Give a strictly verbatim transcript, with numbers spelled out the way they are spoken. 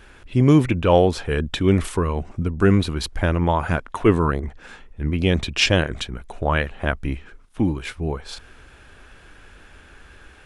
He moved Doll's head to and fro, the brims of his Panama hat quivering, and began to chant in a quiet, happy, foolish voice.